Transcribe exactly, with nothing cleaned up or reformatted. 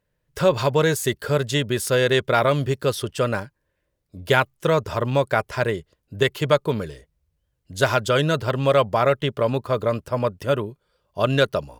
ନିଶ୍ଚିତ ଭାବରେ ଶିଖର୍‌ଜୀ ବିଷୟରେ ପ୍ରାରମ୍ଭିକ ସୂଚନା ଜ୍ଞାତ୍ର-ଧର୍ମକାଥାରେ ଦେଖିବାକୁ ମିଳେ, ଯାହା ଜୈନଧର୍ମର ବାରଟି ପ୍ରମୁଖ ଗ୍ରନ୍ଥ ମଧ୍ୟରୁ ଅନ୍ୟତମ ।